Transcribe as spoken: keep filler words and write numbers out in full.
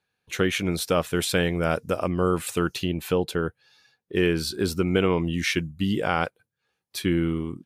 filtration and stuff, they're saying that the a MERV thirteen filter is is the minimum you should be at to